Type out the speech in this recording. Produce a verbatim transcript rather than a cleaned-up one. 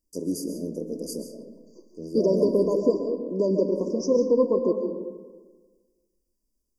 servicio de interpretación. Y la interpretación, la interpretación sobre todo porque